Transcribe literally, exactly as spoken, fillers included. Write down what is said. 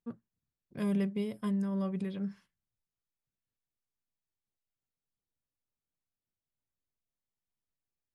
Öyle bir anne olabilirim.